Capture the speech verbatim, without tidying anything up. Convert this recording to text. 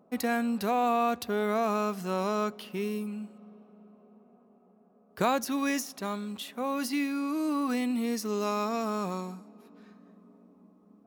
and daughter of the King. God's wisdom chose you in his love.